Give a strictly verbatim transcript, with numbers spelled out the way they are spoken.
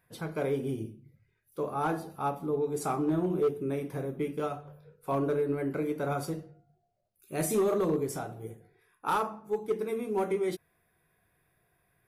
अच्छा करेगी। तो आज आप लोगों के सामने हूं एक नई थेरेपी का फाउंडर इन्वेंटर की तरह से। ऐसी और लोगों के साथ भी है। आप वो कितने भी मोटिवेशन